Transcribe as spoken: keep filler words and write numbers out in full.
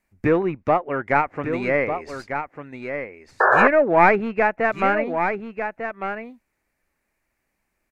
Billy Butler got from Billy the A's. Butler got from the A's. Do you know why he got that Do money? You know why he got that money?